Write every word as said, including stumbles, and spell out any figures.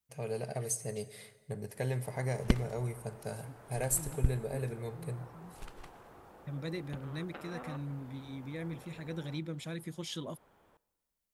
ولا لا، بس يعني احنا بنتكلم في حاجة قديمة قوي، فانت هرست كل المقالب الممكنة. كان بادئ ببرنامج كده، كان بي بيعمل فيه حاجات غريبة، مش عارف يخش القفص